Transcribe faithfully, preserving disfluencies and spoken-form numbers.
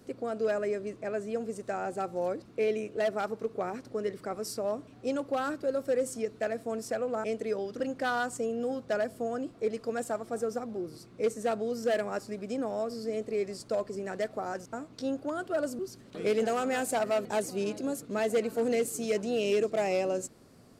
E quando ela ia, elas iam visitar as avós, ele levava para o quarto quando ele ficava só. E no quarto ele oferecia telefone celular, entre outros. Brincassem no telefone, ele começava a fazer os abusos. Esses abusos eram atos libidinosos, entre eles toques inadequados. Tá? Que enquanto elas... Ele não ameaçava as vítimas, mas ele fornecia dinheiro para elas.